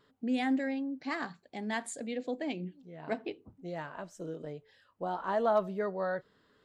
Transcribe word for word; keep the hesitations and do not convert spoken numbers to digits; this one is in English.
meandering path. And that's a beautiful thing. Yeah. Right? Yeah, absolutely. Well, I love your work.